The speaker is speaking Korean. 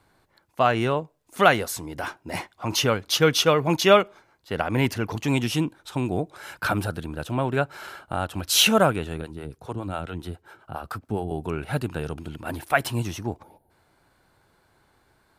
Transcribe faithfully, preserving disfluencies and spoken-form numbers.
파이어플라이였습니다. 네, 황치열, 치열, 치열, 황치열. 제 라미네이트를 걱정해주신 선곡 감사드립니다. 정말 우리가 아, 정말 치열하게 저희가 이제 코로나를 이제 아, 극복을 해야 됩니다. 여러분들 많이 파이팅 해주시고